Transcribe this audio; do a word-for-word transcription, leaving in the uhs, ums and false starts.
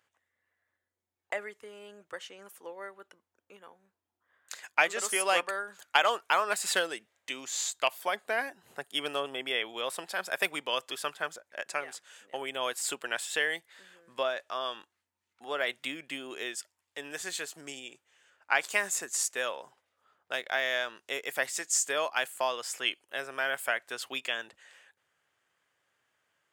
everything, brushing the floor with the, you know. I just feel scrubber. like I don't I don't necessarily do stuff like that. Like, even though maybe I will sometimes. I think we both do sometimes at times yeah, yeah. when we know it's super necessary. Mm-hmm. But um, what I do do is, and this is just me, I can't sit still. Like, I am, um, if I sit still, I fall asleep. As a matter of fact, this weekend,